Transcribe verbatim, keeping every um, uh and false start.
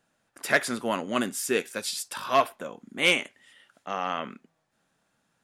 Texans going one and six. That's just tough, though, man. Um,